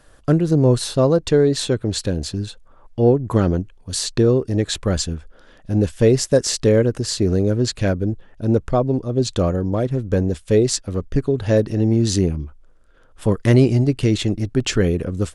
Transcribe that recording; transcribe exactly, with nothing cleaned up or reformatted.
Under the most solitary circumstances, old Grammont was still inexpressive, and the face that stared at the ceiling of his cabin and the problem of his daughter might have been the face of a pickled head in a museum, for any indication it betrayed of the